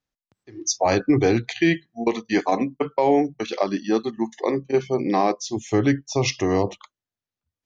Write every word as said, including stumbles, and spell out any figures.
Im Zweiten Weltkrieg wurde die Randbebauung durch alliierte Luftangriffe nahezu völlig zerstört.